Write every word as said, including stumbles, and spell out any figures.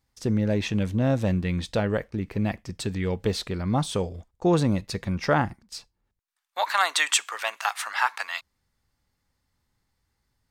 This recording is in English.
stimulation of nerve endings directly connected to the orbiscular muscle, causing it to contract. What can I do to prevent that from happening?